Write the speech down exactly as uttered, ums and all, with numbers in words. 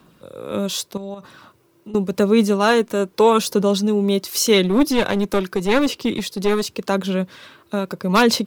что ну, бытовые дела — это то, что должны уметь все люди, а не только девочки, и что девочки так же, как и мальчики,